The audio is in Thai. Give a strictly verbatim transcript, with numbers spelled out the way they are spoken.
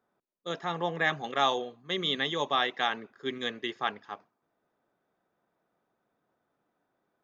เออทางโรงแรมของเราไม่มีนโยบายการคืนเงินรีฟันครับ